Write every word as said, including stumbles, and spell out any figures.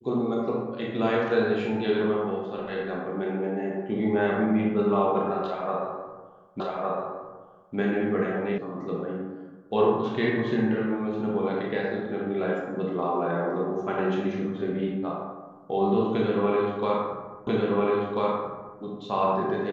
बिल्कुल, मतलब एक लाइफ़ ट्रांज़िशन की अगर मैं बहुत सारे एग्ज़ाम्पल मैंने मैंने क्योंकि मैं अभी भी बदलाव करना चाह रहा था चाह रहा था। मैंने भी बड़े होने का मतलब भाई और उसके उस इंटरव्यू में उसने बोला कि कैसे उसने अपनी लाइफ़ में बदलाव लाया। मतलब वो फाइनेंशियली शुरू से वीक था। ऑल्दो उसके घरवाले उसका उसके घरवाले उसका साथ देते थे।